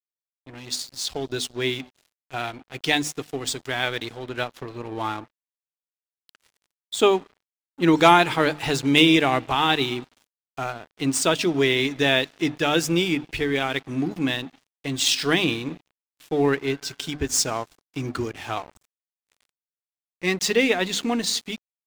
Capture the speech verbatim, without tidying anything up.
You know, you just hold this weight um, against the force of gravity, hold it up for a little while. So, you know, God has made our body uh, in such a way that it does need periodic movement and strain for it to keep itself in good health. And today I just want to speak